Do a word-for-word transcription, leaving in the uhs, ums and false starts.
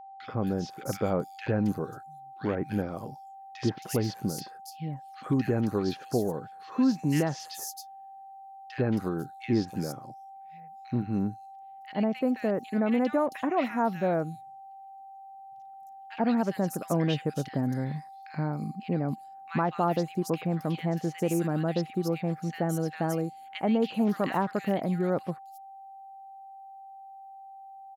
comments about Denver right now. Displacement. Yes. Who Denver is for. Whose nest Denver is now. Mm-hmm. And I think that, you know, I mean, I don't, I don't have the, I don't have a sense of ownership of Denver. Um, you know, my father's people came from Kansas City. My mother's people came from San Luis Valley. And they came from Africa and Europe before.